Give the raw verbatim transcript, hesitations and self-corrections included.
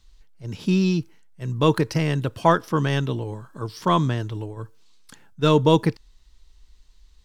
and he and Bo-Katan depart for Mandalore, or from Mandalore, though Bo-Katan